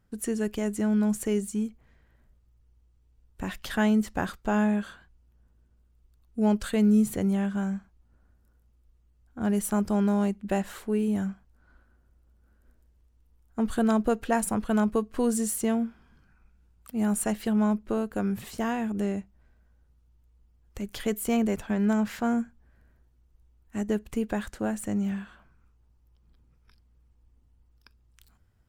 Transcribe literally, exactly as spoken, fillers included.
toutes ces occasions non saisies, par crainte, par peur, où on te renie, Seigneur, en, en laissant ton nom être bafoué, en, en prenant pas place, en prenant pas position et en s'affirmant pas comme fier de d'être chrétien, d'être un enfant adopté par toi, Seigneur.